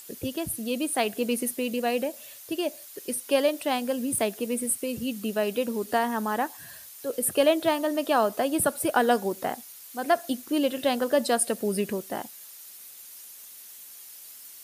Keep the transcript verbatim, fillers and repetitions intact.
तो ठीक है, ये भी साइड के बेसिस पे ही डिवाइड है। ठीक है, तो स्केलेन ट्रायंगल भी साइड के बेसिस पे ही डिवाइडेड होता है हमारा। तो स्केलेन ट्रायंगल में क्या होता है, ये सबसे अलग होता है, मतलब इक्विलेटरल ट्रायंगल का जस्ट अपोजिट होता है।